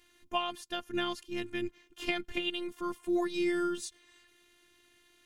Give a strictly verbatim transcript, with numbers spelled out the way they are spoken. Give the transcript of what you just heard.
Bob Stefanowski had been campaigning for four years.